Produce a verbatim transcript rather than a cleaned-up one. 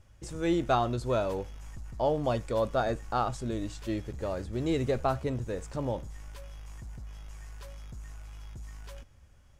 It's rebound as well. Oh my god, that is absolutely stupid, guys. We need to get back into this. Come on.